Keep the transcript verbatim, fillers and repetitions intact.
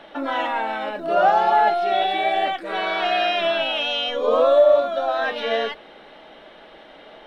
Дочка, о, дочка.